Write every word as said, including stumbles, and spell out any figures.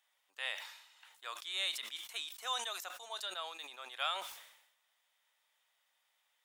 네, 여기에 이제 밑에 이태원역에서 뿜어져 나오는 인원이랑